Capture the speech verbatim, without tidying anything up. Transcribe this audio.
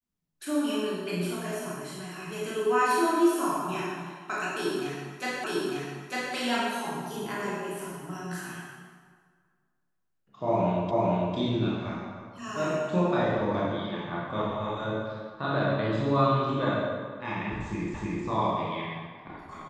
ช่วงนี้มันเป็นช่วงใกล้สอบแล้วใช่ไหมคะอยากจะรู้ว่าช่วงที่สอบเนี่ยปกติเนี่ยจะติเนี่ยจะเตรียมของกินอะไรไปสอบบ้างคะของของกินเหรอครับใช่ก็ทั่วไปปกตินะครับก็ถ้าแบบเป็นช่วงที่แบบอ่านหนังสือสอบอย่างเงี้ยครับ